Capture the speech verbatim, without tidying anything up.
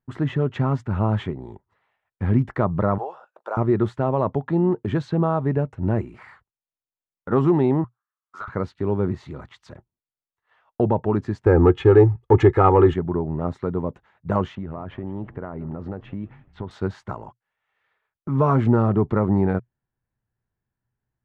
Uslyšel část hlášení. Hlídka Bravo právě dostávala pokyn, že se má vydat na jih. Rozumím, zachrastilo ve vysílačce. Oba policisté mlčeli, očekávali, že budou následovat další hlášení, která jim naznačí, co se stalo. Vážná dopravní ne...